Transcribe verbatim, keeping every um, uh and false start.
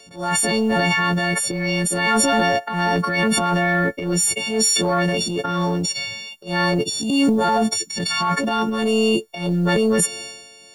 blessing that I had that experience. I also had a, had a grandfather. It was his store that he owned, and he loved to talk about money, and money was